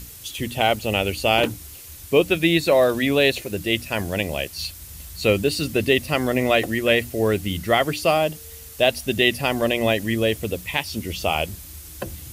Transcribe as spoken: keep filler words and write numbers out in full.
There's two tabs on either side. Both of these are relays for the daytime running lights. So this is the daytime running light relay for the driver's side. That's the daytime running light relay for the passenger side.